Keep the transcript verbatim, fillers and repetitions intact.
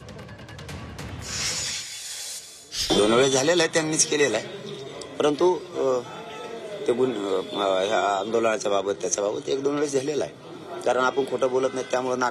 दोन वेळेस झालेला आहे, त्यांनीच केलेला आहे, परंतु ते गुण ह्या आंदोलनाच्या बाबत त्याच्या बाबत एक दोन वेळेस झालेला आहे, कारण आपण खोटं बोलत नाही त्यामुळे